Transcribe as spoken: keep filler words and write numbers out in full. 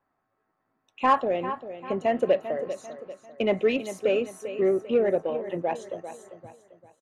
Catherine, Catherine contented at first, in a brief space grew irritable and restless.